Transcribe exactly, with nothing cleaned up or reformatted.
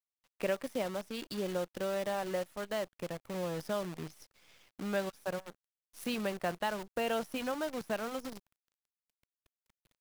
creo que se llama así, y el otro era Left four Dead, que era como de zombies. Me gustaron, sí, me encantaron, pero sí no me gustaron los